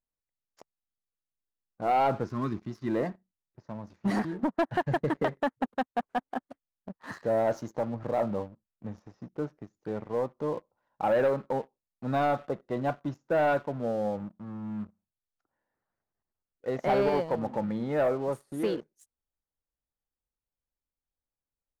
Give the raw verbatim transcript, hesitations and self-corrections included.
Ah, empezamos difícil, ¿eh? Empezamos difícil. Está, así está muy random. Necesitas que esté roto. A ver, un- o- una pequeña pista como... mm, ¿es algo como Eh, comida o algo así? sí,